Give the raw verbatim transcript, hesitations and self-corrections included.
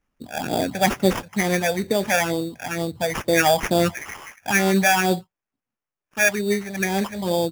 uh, the west coast of Canada. We built our own, our own place there also. And uh, probably we can imagine we'll